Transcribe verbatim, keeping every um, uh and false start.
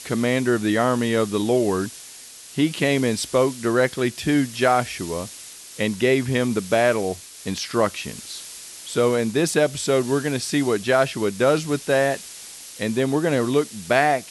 commander of the army of the Lord, he came and spoke directly to Joshua and gave him the battle instructions. So in this episode, we're going to see what Joshua does with that, and then we're going to look back